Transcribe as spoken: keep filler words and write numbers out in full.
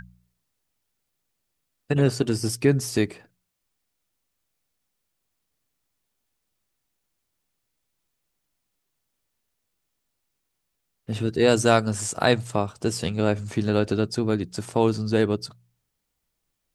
Findest du, das ist günstig? Ich würde eher sagen, es ist einfach. Deswegen greifen viele Leute dazu, weil die zu faul sind, selber zu